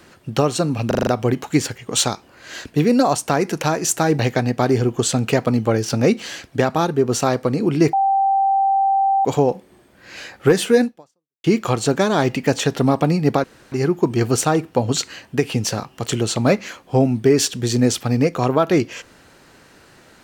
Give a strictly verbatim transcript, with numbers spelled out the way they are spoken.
दर्जनभन्दा बढी पुगिसकेको छ। विभिन्न अस्थायी तथा स्थायी भएका नेपालीहरूको सङ्ख्या पनि बढेसँगै व्यापार व्यवसाय पनि उल्लेख हो। रेस्टुरेन्ट, घर जग्गा र आइटीका क्षेत्रमा पनि नेपालीहरूको व्यावसायिक पहुँच देखिन्छ। पछिल्लो समय होम बेस्ड बिजनेस भनिने घरबाटै